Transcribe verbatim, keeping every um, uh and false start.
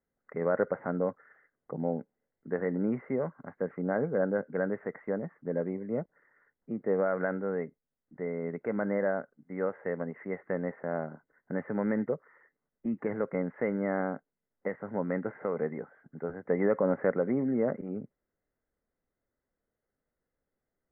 que va repasando como desde el inicio hasta el final, grandes, grandes secciones de la Biblia, y te va hablando de, de, de qué manera Dios se manifiesta en esa en ese momento y qué es lo que enseña esos momentos sobre Dios. Entonces te ayuda a conocer la Biblia y